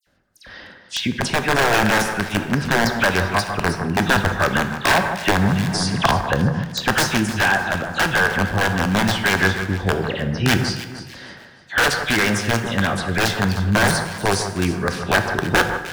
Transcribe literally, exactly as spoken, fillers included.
She particularly notes that the influence by the hospital's legal department often, often supersedes that of other important administrators who hold M Ds. Her experiences and observations most closely reflect what